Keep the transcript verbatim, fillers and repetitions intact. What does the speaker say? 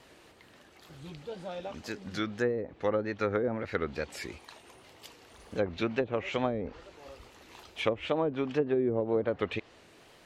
যুদ্ধে পরাজিত হয়ে আমরা ফেরত যাচ্ছি। যাক, যুদ্ধে সবসময় সবসময় যুদ্ধে জয়ী হব এটা তো ঠিক।